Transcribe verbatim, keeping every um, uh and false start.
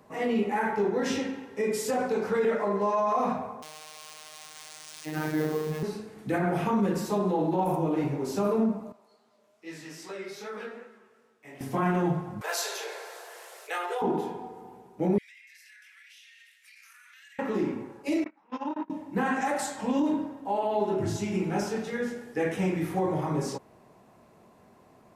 any act of worship except the Creator Allah. And I bear witness that Muhammad sallallahu alayhi wa sallam is his slave servant and final messenger. Now note, when we make this declaration, we include, not exclude, all the preceding messengers that came before Muhammad sallallahu alayhi wa sallam.